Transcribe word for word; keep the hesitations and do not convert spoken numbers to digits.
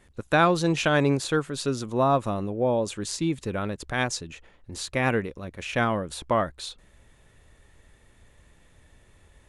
The thousand shining surfaces of lava on the walls received it on its passage and scattered it like a shower of sparks.